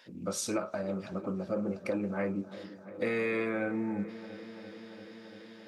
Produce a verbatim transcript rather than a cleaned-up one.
بس لأ، يعني إحنا كنا فاهم بنتكلم عادي. آمم